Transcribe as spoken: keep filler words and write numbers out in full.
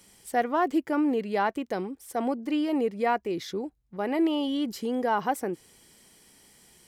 सर्वाधिकं निर्यातितं समुद्रीयनिर्यातेषु वननेई झींगाः सन्ति।